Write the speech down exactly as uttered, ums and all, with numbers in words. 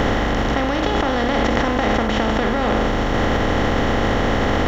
I'm waiting for Lynette to come back from Shelford Road.